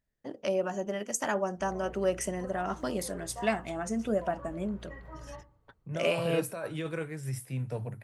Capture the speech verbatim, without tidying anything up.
eh, vas a tener que estar aguantando a tu ex en el trabajo y eso no es plan, y además en tu departamento. No, pero Eh, esta yo creo que es distinto